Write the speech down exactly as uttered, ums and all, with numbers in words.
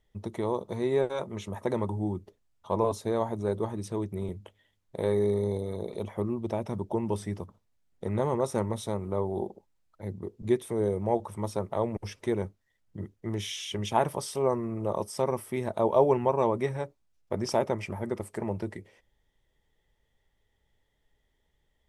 منطقي اه، هي مش محتاجة مجهود. خلاص، هي واحد زائد واحد يساوي اتنين. آه، الحلول بتاعتها بتكون بسيطة. انما مثلا مثلا لو جيت في موقف مثلا او مشكلة، م- مش مش عارف اصلا اتصرف فيها، او اول مرة اواجهها، فدي ساعتها مش محتاجة تفكير منطقي.